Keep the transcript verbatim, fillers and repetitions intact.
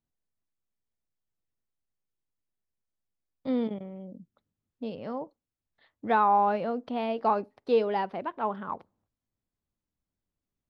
Ừm, hiểu. Rồi, ô kê, rồi chiều là phải bắt đầu học.